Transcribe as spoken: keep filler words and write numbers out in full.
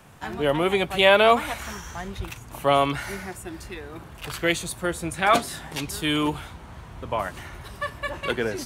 We are moving a piano from we have some too. this gracious person's house into the barn. Look at this.